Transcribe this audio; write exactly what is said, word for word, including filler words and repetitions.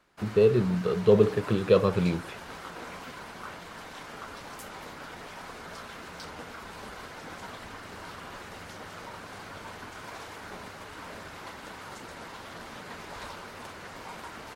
بالتالي الدبل كيك اللي جابها في اليوفي.